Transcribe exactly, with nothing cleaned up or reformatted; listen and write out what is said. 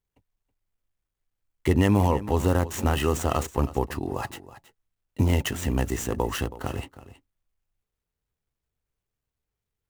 Keď nemohol pozerať, snažil sa aspoň počúvať. Niečo si medzi sebou šepkali.